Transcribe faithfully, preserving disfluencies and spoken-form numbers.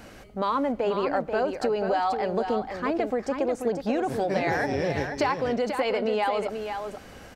Mom and baby Mom are and baby both are doing both well doing and looking well kind, of ridiculously kind of ridiculously beautiful, beautiful there. Yeah. Jacqueline did Jacqueline say that Mielle is